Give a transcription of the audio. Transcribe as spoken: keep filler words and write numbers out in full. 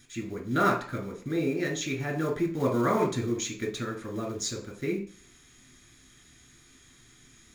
She would not come with me, and she had no people of her own to whom she could turn for love and sympathy.